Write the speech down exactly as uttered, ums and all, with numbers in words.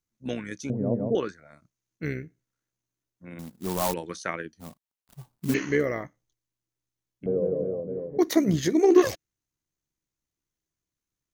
梦里惊醒，然后坐了起来。嗯嗯，又把我老婆吓了一跳。没没有了？没有没有没有。我操，你这个梦都